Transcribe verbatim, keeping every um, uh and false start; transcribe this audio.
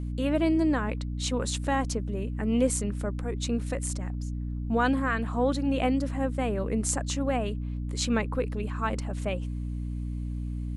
Even in the night, she watched furtively and listened for approaching footsteps, one hand holding the end of her veil in such a way that she might quickly hide her face.